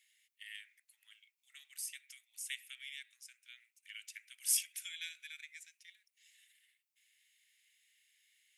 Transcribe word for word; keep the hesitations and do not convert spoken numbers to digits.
eh, como el uno por ciento, como seis familias concentran el ochenta por ciento de la, de la riqueza en Chile.